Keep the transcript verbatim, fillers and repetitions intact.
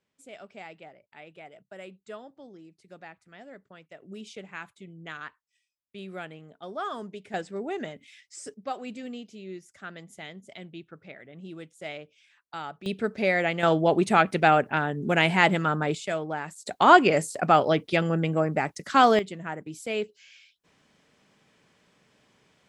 say, okay, I get it. I get it. But I don't believe, to go back to my other point, that we should have to not be running alone because we're women. So, but we do need to use common sense and be prepared. And he would say, uh, be prepared. I know what we talked about on when I had him on my show last August about like young women going back to college and how to be safe.